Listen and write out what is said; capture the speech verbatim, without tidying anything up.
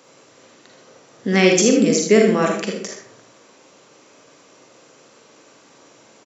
найди мне сбермаркет